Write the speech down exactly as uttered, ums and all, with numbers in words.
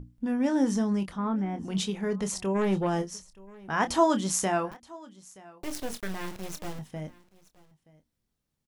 Marilla's only comment when she heard the story was, "I told you so." This was for Matthew's benefit.